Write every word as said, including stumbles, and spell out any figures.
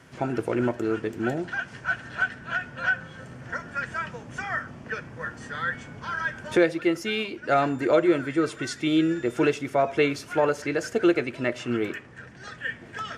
Pump the volume up a little bit more. So as you can see, um, the audio and visual is pristine, the Full H D file plays flawlessly. Let's take a look at the connection rate.